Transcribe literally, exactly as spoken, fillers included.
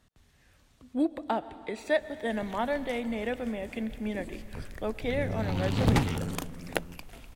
Whoop Up is set within a modern-day Native American community located on a reservation.